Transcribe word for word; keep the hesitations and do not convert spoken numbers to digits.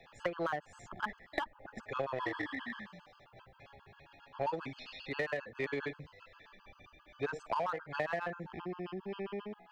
Say less. Go. Holy shit, dude. This arc, man.